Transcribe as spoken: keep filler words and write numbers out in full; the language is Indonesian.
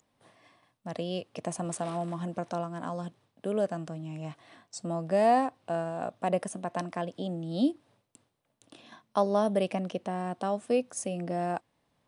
Mari kita sama-sama memohon pertolongan Allah dulu tentunya ya. Semoga uh, pada kesempatan kali ini Allah berikan kita taufik sehingga